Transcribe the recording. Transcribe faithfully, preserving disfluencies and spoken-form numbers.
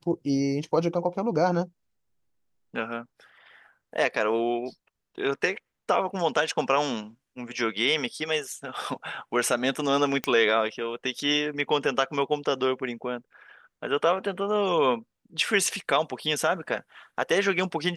pô, e a gente pode jogar em qualquer lugar, né? Aham. É, cara, o... eu até tava com vontade de comprar um, um videogame aqui, mas o orçamento não anda muito legal aqui. Eu vou ter que me contentar com o meu computador por enquanto. Mas eu tava tentando diversificar um pouquinho, sabe, cara? Até joguei um pouquinho